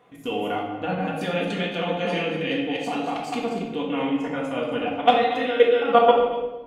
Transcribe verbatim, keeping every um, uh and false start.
Mezz'ora. Ragazzi, ora ci metterò un casino di tempo. Salva, schifa tutto. No, mi sa che la strada sbagliata. Vabbè, te ne vedo dopo.